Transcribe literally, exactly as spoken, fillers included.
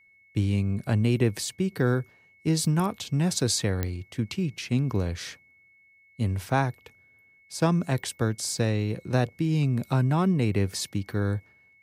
Being a native speaker is not necessary to teach English. In fact, some experts say that being a non-native speaker